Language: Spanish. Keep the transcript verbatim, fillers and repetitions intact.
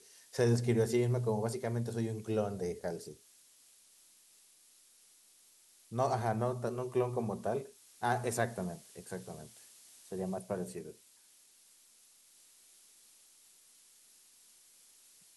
Se describió a sí misma como básicamente soy un clon de Halsey. No, ajá, no, ta- no un clon como tal. Ah, exactamente, exactamente. Sería más parecido.